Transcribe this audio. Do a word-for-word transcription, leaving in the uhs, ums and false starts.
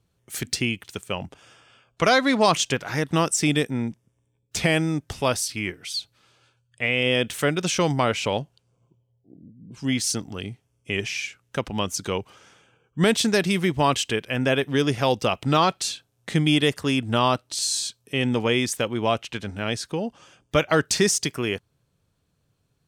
fatigued the film. But I rewatched it. I had not seen it in ten plus years. And friend of the show, Marshall, recently-ish, a couple months ago, mentioned that he rewatched it and that it really held up. Not comedically, not in the ways that we watched it in high school, but artistically.